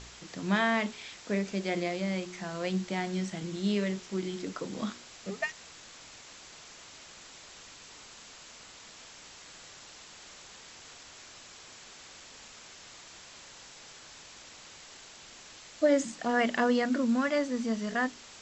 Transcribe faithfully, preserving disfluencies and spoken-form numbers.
de tomar, con el que ya le había dedicado veinte años al Liverpool y yo como, pues a ver, habían rumores desde hace rato,